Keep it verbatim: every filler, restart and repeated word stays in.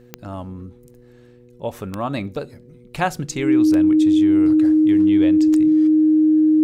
um, off and running. But yep. Cast Materials then, which is your okay. your new entity.